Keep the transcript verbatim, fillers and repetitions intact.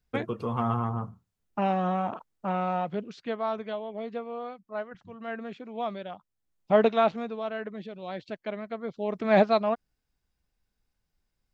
मेरे को तो, हाँ हाँ हाँ। आ, आ, फिर उसके बाद क्या हुआ भाई, जब प्राइवेट स्कूल में एडमिशन हुआ मेरा, थर्ड क्लास में दोबारा एडमिशन हुआ, इस चक्कर में कभी फोर्थ में ऐसा ना हो